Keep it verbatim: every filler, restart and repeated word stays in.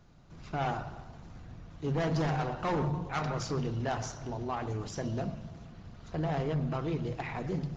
فإذا جاء القول عن رسول الله صلى الله عليه وسلم فلا ينبغي لأحد